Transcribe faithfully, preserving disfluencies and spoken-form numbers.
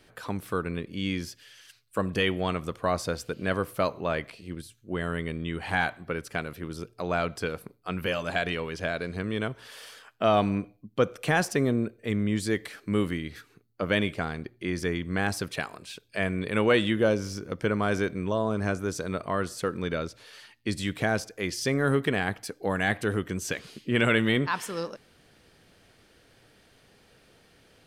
comfort and an ease from day one of the process that never felt like he was wearing a new hat, but it's kind of, he was allowed to unveil the hat he always had in him, you know? Um, but casting in a music movie of any kind is a massive challenge. And in a way, you guys epitomize it, and La La Land has this, and ours certainly does, is do you cast a singer who can act or an actor who can sing? You know what I mean? Absolutely.